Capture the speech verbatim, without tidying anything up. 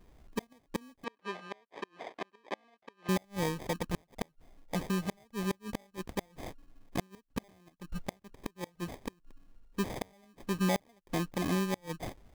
Let us imitate his virtues and do honor to his memory, said the pastor, as he heard his living daughter's face and looked down at the pathetic figure at his feet, whose silence was more eloquent than any words.